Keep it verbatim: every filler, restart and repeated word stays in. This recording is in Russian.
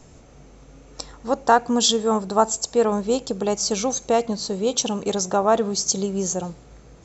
Вот так мы живем в двадцать первом веке, блядь, сижу в пятницу вечером и разговариваю с телевизором.